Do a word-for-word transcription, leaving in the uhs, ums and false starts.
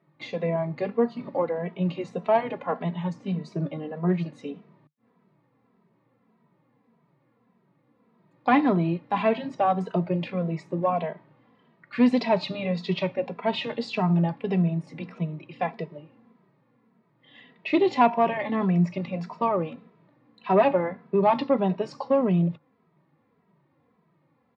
Make sure they are in good working order in case the fire department has to use them in an emergency. Finally, the hydrant's valve is open to release the water. Crews attach meters to check that the pressure is strong enough for the mains to be cleaned effectively. Treated tap water in our mains contains chlorine. However, we want to prevent this chlorine